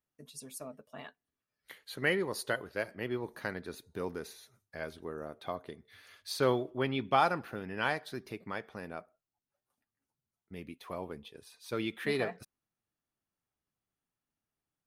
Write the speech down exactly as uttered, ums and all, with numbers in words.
inches or so of the plant. So maybe we'll start with that. Maybe we'll kind of just build this as we're uh, talking. So when you bottom prune, and I actually take my plant up maybe twelve inches. So you create okay. a